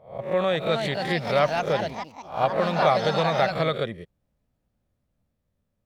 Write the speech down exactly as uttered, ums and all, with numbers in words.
ଆପଣ ଏକ ଚିଠି ଡ୍ରାଫ୍ଟ କରି ଆପଣଙ୍କ ଆବେଦନ ଦାଖଲ କରିବେ।